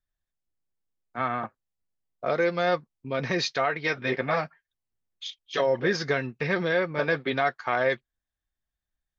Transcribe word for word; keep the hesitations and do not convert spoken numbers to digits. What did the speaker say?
हाँ हाँ। अरे मैं मैंने स्टार्ट किया देखना। चौबीस घंटे में मैंने बिना खाए